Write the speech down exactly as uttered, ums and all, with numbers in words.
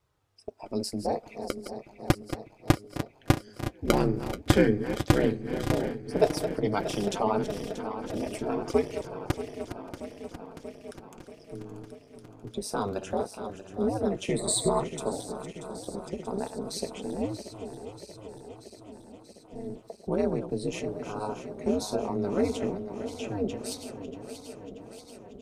So have a listen back. One, two, three, four. So that's pretty much in time. Metronome click. Disarm the track. I'm now going to choose a smart tool. So we'll click on that in the section there. And where we position our cursor on the region changes.